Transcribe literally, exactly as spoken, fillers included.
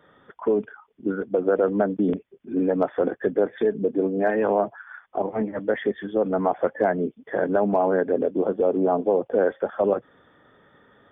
کورد بە زەرمەندی لە مەسەلەکە دەرچێت بە دڵنیایەوە ئەوەنە بەشێکی زۆر لە مافەکانی کە لەو ماوەیەدا لە دوو هەزار و یانزە تا ئێستا خەڵات